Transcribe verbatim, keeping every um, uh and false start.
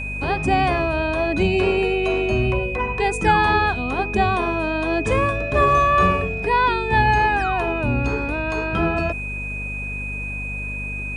tell me the star of golden light color.